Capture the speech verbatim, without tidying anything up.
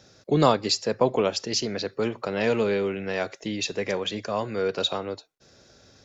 Kunagiste pagulaste esimese põlvkonna elujõuline ja aktiivse tegevuse iga on mööda saanud.